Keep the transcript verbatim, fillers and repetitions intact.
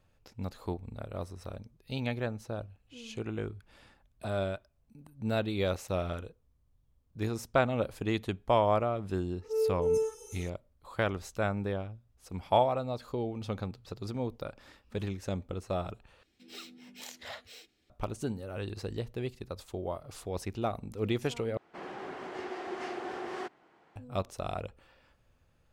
nationer. Alltså så här, inga gränser. Mm. Uh, när det är så här, det är så spännande, för det är typ bara vi som är självständiga, som har en nation som kan typ sätta oss emot det. För till exempel så här, palestinier är ju så här jätteviktigt att få, få sitt land. Och det förstår jag. Att så här,